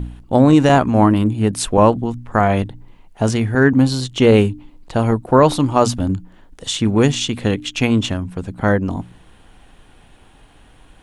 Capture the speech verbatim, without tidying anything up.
Only that morning he had swelled with pride as he heard Missus Jay tell her quarrelsome husband that she wished she could exchange him for the cardinal.